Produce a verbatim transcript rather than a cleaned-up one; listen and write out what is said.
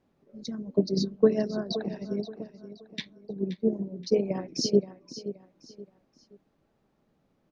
kuryama kugeza ubwo yabazwe harebwa uburyo uyu mubyeyi yakira